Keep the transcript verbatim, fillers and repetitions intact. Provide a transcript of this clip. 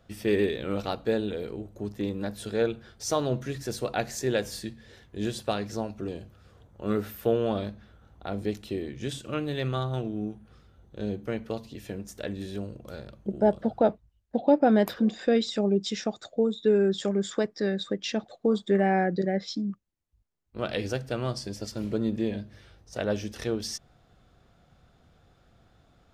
qui fait un rappel euh, au côté naturel, sans non plus que ce soit axé là-dessus. Juste par exemple, euh, un fond euh, avec euh, juste un élément ou euh, peu importe qui fait une petite allusion euh, au... Bah, pourquoi, pourquoi pas mettre une feuille sur le t-shirt rose, de, sur le sweat, euh, sweatshirt rose de la, de la fille? Ouais, exactement, c'est- ça serait une bonne idée, hein. Ça l'ajouterait aussi